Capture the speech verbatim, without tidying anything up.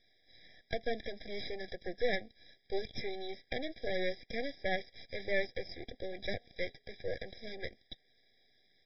Upon completion of the program, both trainees and employers can assess if there is a suitable job fit before employment.